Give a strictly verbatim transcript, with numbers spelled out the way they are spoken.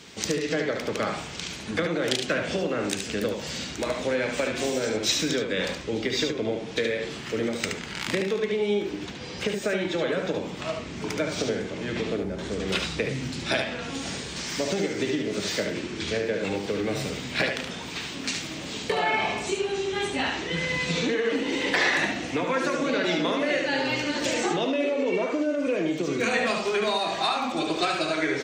政治改革とかガンガン言った方なんですけど、まあ、これやっぱり党内の秩序でお受けしようと思っております。伝統的に決裁委員長は野党が務めるということになっておりまして、はい、まあ、とにかくできることをしっかりやりたいと思っております。はい。中井さん、これ何、豆豆がもうなくなるぐらいにとる。いや、今それはあんこと書いただけです。